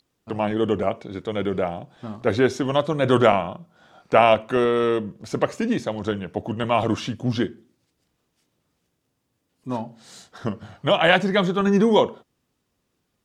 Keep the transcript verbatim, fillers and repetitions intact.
to má někdo dodat, že to nedodá. No. Takže jestli ona to nedodá, tak se pak stydí samozřejmě, pokud nemá hruší kůži. No. No a já ti říkám, že to není důvod.